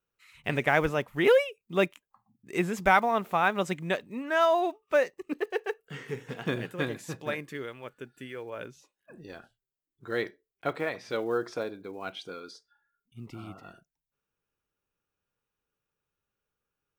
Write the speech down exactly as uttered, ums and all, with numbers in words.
And the guy was like, really? Like, is this Babylon five? And I was like, no, no, but I had to like explain to him what the deal was. Yeah. Great. Okay. So we're excited to watch those. Indeed. Uh,